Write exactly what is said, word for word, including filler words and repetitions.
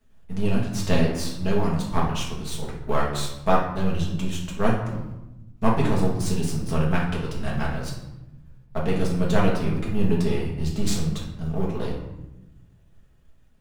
In the United States, no one is punished for this sort of works, but no one is induced to write them, not because all the citizens are immaculate in their manners, but because the majority of the community is decent and orderly.